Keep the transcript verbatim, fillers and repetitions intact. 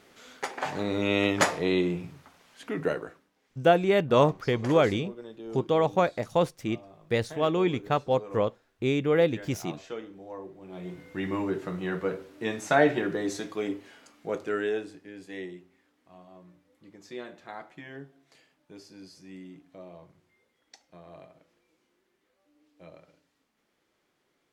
and a screwdriver. দালিয়ে দহ ফেব্ৰুৱাৰী সোতৰশ এষষ্ঠিত পেছোৱালৈ লিখা পত্ৰত এইদৰে লিখিছিল. I'll show you more when I remove it from here, but inside here basically what there is is a um, you can see on top here this is the um, uh, uh,